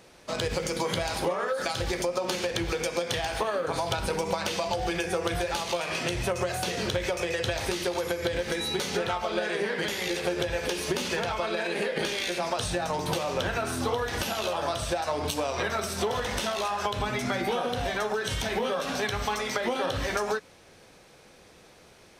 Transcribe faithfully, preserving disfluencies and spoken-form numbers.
They took to put passwords. Not looking for the women who look up the cat first. I'm about to refine it, but open it, so is it I'm uninterested. Make a minute message, so if it benefits me, then I'ma let it hit me. If it benefits me, then I'ma let it hit me. Cause I'm a shadow dweller and a storyteller. I'm a shadow dweller and a storyteller. I'm a money maker and a risk taker and a money maker and a risk